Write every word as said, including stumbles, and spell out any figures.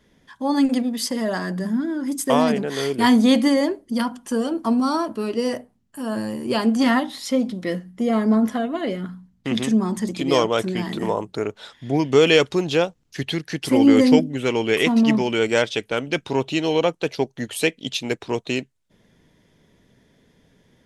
Onun gibi bir şey herhalde. Ha, hiç denemedim. Aynen öyle. Yani yedim, yaptım ama böyle e, yani diğer şey gibi, diğer mantar var ya, Hı hı. kültür mantarı Ki gibi normal yaptım kültür yani. mantarı. Bu böyle yapınca kütür kütür Senin oluyor. de Çok güzel oluyor. Et gibi tamam. oluyor gerçekten. Bir de protein olarak da çok yüksek. İçinde protein